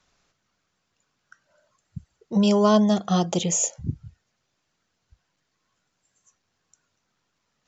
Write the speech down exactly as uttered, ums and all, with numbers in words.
милана адрес